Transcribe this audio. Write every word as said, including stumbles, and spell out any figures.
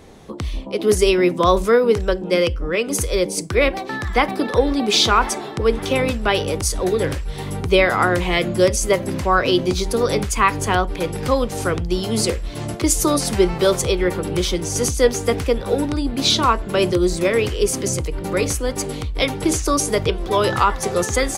It was a revolver with magnetic rings in its grip that could only be shot when carried by its owner. There are handguns that require a digital and tactile pin code from the user, pistols with built-in recognition systems that can only be shot by those wearing a specific bracelet, and pistols that employ optical sensors